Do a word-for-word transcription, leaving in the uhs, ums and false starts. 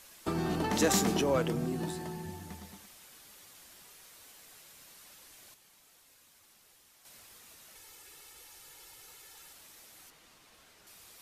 Just enjoy the music.